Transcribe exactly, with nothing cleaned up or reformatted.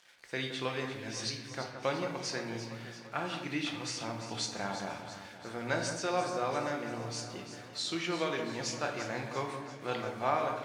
který člověk nezřídka plně ocení, až když ho sám postrádá. V ne zcela vzdálené minulosti sužovaly města i venkov vedle válek